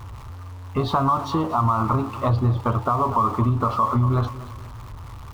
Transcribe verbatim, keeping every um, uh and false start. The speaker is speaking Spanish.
Esa noche Amalric es despertado por gritos horribles